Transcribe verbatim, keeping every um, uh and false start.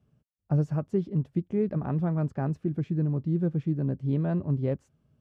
Also, es hat sich entwickelt. Am Anfang waren's ganz viel verschiedene Motive, verschiedene Themen und jetzt